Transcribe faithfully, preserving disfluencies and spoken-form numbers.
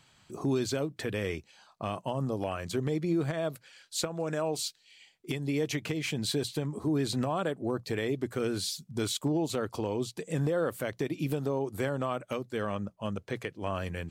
who is out today uh, on the lines, or maybe you have someone else in the education system who is not at work today because the schools are closed and they're affected, even though they're not out there on, on the picket line and